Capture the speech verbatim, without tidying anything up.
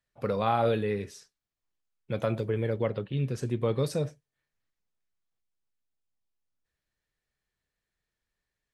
probables, no tanto primero, cuarto, quinto, ese tipo de cosas.